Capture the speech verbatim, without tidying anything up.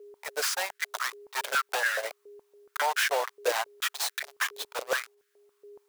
In the same degree did her bearing, no short of that, distinguish the lady.